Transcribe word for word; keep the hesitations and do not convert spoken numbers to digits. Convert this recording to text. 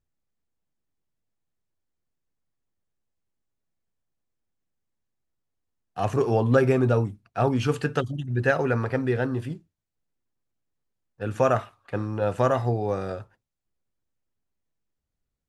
عفرو والله جامد أوي أوي. شفت أنت الفرح بتاعه لما كان بيغني فيه؟ الفرح كان فرحه.